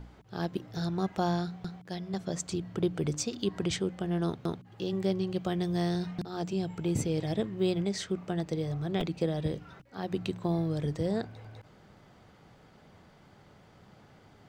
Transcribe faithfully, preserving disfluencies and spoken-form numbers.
ஆபி ஆமாப்பா, கண்ணை ஃபஸ்ட்டு இப்படி பிடிச்சி இப்படி ஷூட் பண்ணணும். எங்கே நீங்கள் பண்ணுங்க. ஆதியும் அப்படியே செய்கிறாரு. வேணும்னு ஷூட் பண்ண தெரியாத மாதிரி நடிக்கிறாரு. ஆபிக்கு கோவம் வருது.